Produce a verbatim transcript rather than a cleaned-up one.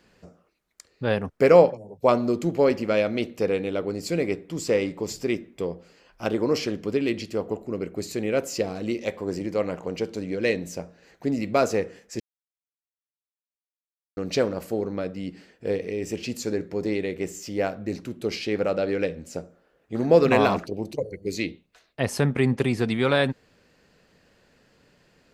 Vero. Però quando tu poi ti vai a mettere nella condizione che tu sei costretto a riconoscere il potere legittimo a qualcuno per questioni razziali, ecco che si ritorna al concetto di violenza. Quindi di base, se non c'è una forma di eh, esercizio del potere che sia del tutto scevra da violenza. In un modo o No, nell'altro, purtroppo è così. è sempre intriso di violenza.